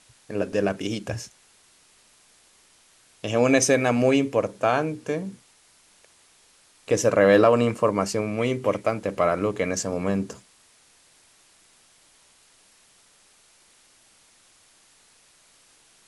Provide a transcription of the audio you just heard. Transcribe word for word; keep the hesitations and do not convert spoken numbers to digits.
en las de las viejitas. Es una escena muy importante que se revela una información muy importante para Luke en ese momento.